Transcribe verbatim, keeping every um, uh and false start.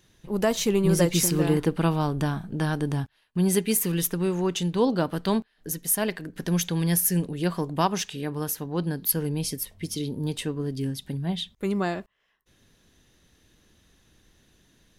Удача или неудача? Не записывали, да. Это провал, да, да, да, да. Мы не записывали с тобой его очень долго, а потом записали, потому что у меня сын уехал к бабушке, я была свободна целый месяц в Питере, нечего было делать, понимаешь? Понимаю.